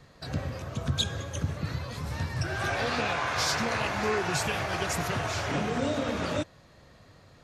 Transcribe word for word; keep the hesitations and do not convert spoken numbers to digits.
Strong move as Stanley gets the finish.